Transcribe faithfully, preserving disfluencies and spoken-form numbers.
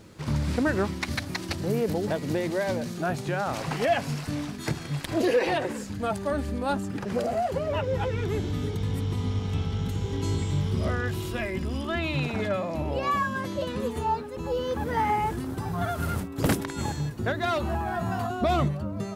Come here, girl. Hey, boy. That's a big rabbit. Nice job. Yes! Yes! My first muskie. First say Leo. Yeah, look at him. It's a keeper. Here it goes. Boom.